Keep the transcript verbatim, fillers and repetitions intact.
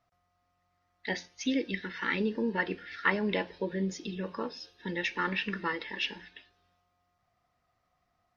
Das Ziel ihrer Vereinigung war die Befreiung der Provinz Ilocos von der spanischen Gewaltherrschaft.